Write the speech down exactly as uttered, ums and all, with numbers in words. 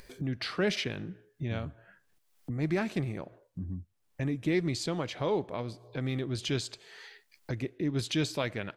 nutrition, you know, mm-hmm. maybe I can heal. Mm-hmm. And it gave me so much hope. I was, I mean, it was just, it was just like an